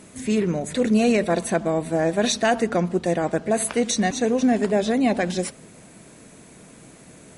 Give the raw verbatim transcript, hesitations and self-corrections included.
filmów, turnieje warcabowe, warsztaty komputerowe, plastyczne, przeróżne wydarzenia, także